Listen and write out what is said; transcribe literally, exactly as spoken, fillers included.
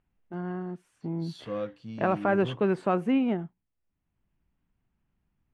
Ah, sim. Só Ela faz que as vo- coisas sozinha?